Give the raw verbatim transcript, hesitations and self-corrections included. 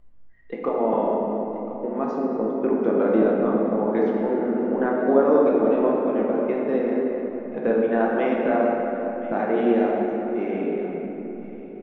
Es como, es como más un constructo en realidad, ¿no? Como que es un, un acuerdo que ponemos con el paciente en determinadas metas, tareas, eh,